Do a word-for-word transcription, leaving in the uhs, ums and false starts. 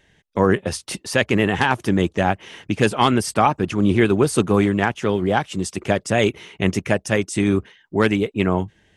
or a second and a half to make that, because on the stoppage, when you hear the whistle go, your natural reaction is to cut tight and to cut tight to where the, you know,